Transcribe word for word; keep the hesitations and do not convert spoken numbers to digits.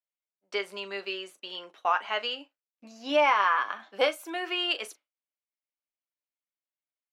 Disney movies being plot heavy. Yeah. This movie is